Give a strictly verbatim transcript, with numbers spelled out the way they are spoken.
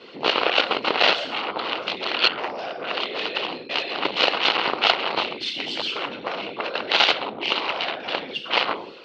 Excuses for anybody, but we all have having this problem.